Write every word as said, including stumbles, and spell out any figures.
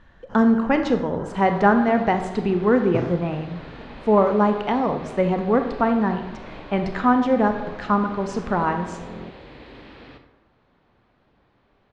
Unquenchables had done their best to be worthy of the name, for, like elves, they had worked by night and conjured up a comical surprise.